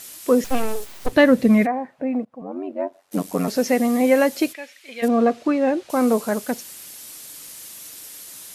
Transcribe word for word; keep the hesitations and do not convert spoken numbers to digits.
pues Haru tiene a Rin como amiga, no conoce a Eren y a las chicas, ellas no la cuidan cuando Haruka